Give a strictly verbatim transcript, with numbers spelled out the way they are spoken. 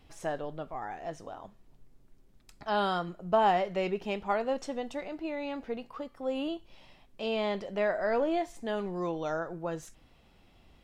settled Navarra as well. Um, but they became part of the Tevinter Imperium pretty quickly, and their earliest known ruler was